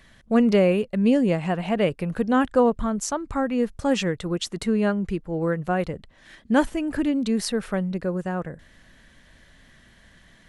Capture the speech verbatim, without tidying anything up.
One day, Amelia had a headache and could not go upon some party of pleasure to which the two young people were invited. Nothing could induce her friend to go without her.